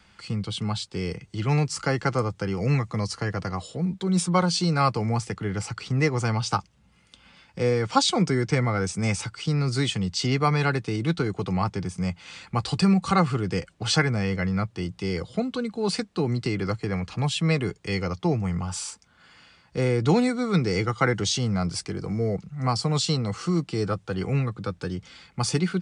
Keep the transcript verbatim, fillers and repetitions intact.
作品としまして、色の使い方だったり音楽の使い方が本当に素晴らしいなと思わせてくれる作品でございました。えー、ファッションというテーマがですね、作品の随所に散りばめられているということもあってですね、まあ、とてもカラフルでおしゃれな映画になっていて、本当にこうセットを見ているだけでも楽しめる映画だと思います。えー、導入部分で描かれるシーンなんですけれども、まあ、そのシーンの風景だったり音楽だったり、まあ、セリフ